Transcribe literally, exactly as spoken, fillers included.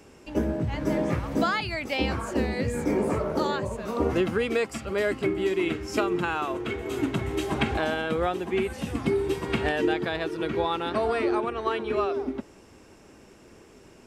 And there's fire dancers. This is awesome. They've remixed American Beauty somehow. Uh, we're on the beach, and that guy has an iguana. Oh wait, I want to line you up.